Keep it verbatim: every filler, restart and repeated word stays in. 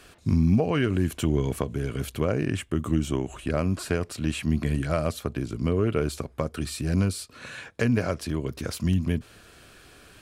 Moje lief zu auf A B R F zwei. Ich begrüße auch ganz herzlich Miguel Jaas für diese Möhe. Da ist auch Patrice Jennes. Und der hat sie auch Jasmin mit.